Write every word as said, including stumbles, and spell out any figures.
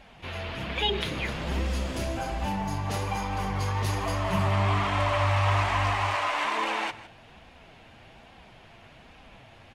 Thank you.